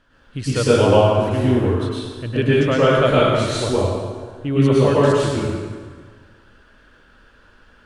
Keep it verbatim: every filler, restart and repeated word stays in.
He said a lot of few words, and didn't, didn't try to cut me swell. He was, he was a hard student.